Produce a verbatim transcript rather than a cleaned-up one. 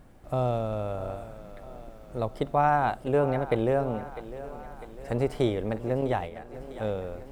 เออเราคิดว่าเรื่องนี้มันเป็นเรื่องเซนซิทีฟมันเป็นเรื่องใหญ่อะเออ